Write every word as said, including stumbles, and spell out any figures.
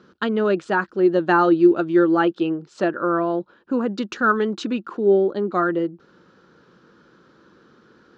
"I know exactly the value of your liking," said Earl, who had determined to be cool and guarded.